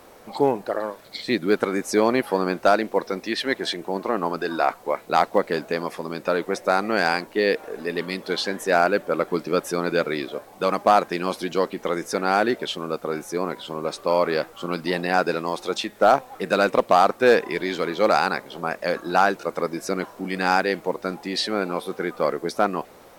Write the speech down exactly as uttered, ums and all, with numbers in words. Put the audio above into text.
incontrano. Sì, due tradizioni fondamentali, importantissime, che si incontrano in nome dell'acqua. L'acqua, che è il tema fondamentale di quest'anno, è anche l'elemento essenziale per la coltivazione del riso. Da una parte i nostri giochi tradizionali, che sono la tradizione, che sono la storia, sono il D N A della nostra città, e dall'altra parte il riso all'isolana, che insomma è l'altra tradizione culinaria importantissima del nostro territorio. Quest'anno